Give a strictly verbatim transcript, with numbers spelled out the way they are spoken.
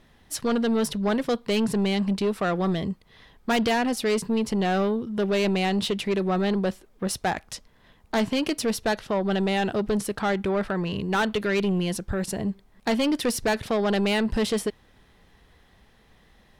It's one of the most wonderful things a man can do for a woman. My dad has raised me to know the way a man should treat a woman with respect. I think it's respectful when a man opens the car door for me, not degrading me as a person. I think it's respectful when a man pushes the